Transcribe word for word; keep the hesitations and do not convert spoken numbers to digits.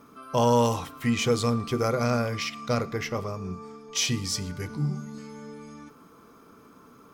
آه پیش از آن که در اشک غرقه شوم چیزی بگوی.